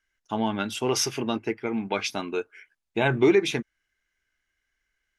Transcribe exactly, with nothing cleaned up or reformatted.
Tamamen. Sonra sıfırdan tekrar mı başlandı? Yani böyle bir şey